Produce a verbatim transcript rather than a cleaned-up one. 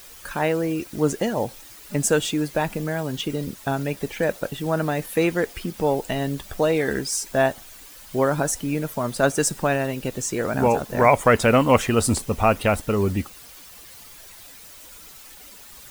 Kylie was ill. And so she was back in Maryland. She didn't uh, make the trip, but she's one of my favorite people and players that wore a Husky uniform. So I was disappointed I didn't get to see her when well, I was out there. Ralph writes, I don't know if she listens to the podcast, but it would be